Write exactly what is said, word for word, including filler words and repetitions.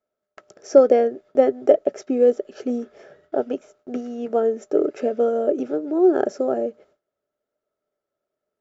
so then then that experience actually uh, makes me wants to travel even more lah so I